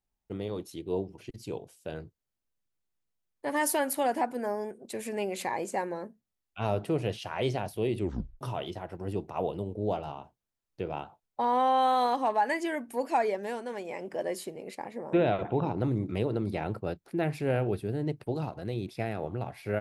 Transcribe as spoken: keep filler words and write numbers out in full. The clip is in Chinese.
没有及格，五十九分。那他算错了，他不能就是那个啥一下吗？啊，就是啥一下，所以就补考一下，这不是就把我弄过了，对吧？哦，好吧，那就是补考也没有那么严格的去那个啥，是吗？对啊，补考那么没有那么严格，但是我觉得那补考的那一天呀，我们老师